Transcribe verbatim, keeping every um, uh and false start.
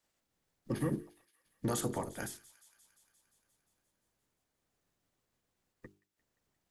Ujú. No soportas.